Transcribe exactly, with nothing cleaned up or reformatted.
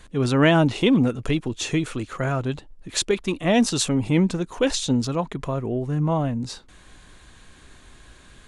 It was around him that the people chiefly crowded, expecting answers from him to the questions that occupied all their minds.